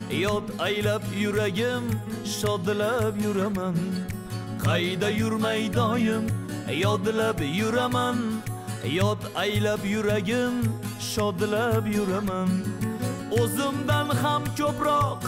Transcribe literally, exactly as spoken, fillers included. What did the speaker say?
Yod aylab yuragim, shodlab yuraman. Qayda yurmay doim, yodlab yuraman. Yod aylab yuragim, shodlab yuraman. O'zimdan ham ko'proq